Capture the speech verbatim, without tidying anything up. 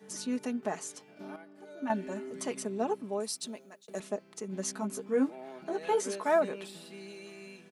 As you think best. Remember, it takes a lot of voice to make much effect in this concert room, and the place is crowded.